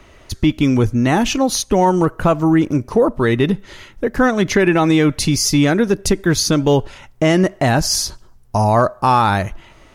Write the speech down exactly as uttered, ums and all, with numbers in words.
Speaking with National Storm Recovery Incorporated, they're currently traded on the O T C under the ticker symbol N S R I.